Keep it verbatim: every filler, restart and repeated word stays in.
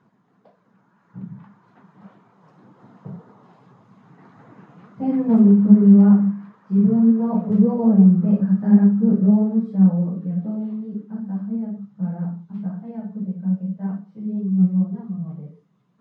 天の御国は自分のぶどう園で働く労務者を雇いに朝早くから朝早く出かけた主人のようなものです。